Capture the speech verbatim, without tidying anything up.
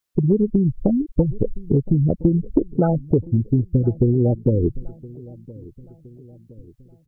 It would have been so better if he had been six last Christmas instead of being left over.